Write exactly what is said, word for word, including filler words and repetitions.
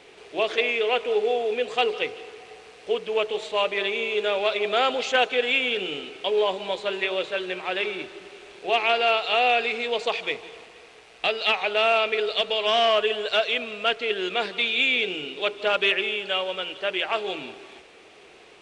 وخيرته من خلقه، قدوة الصابرين وإمام الشاكرين، اللهم صل وسلم عليه وعلى آله وصحبه الأعلام الأبرار الأئمة المهديين والتابعين ومن تبعهم